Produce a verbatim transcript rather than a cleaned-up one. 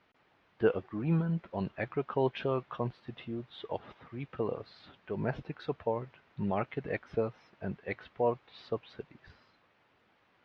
The Agreement on Agriculture constitutes of three pillars: domestic support, market access, and export subsidies.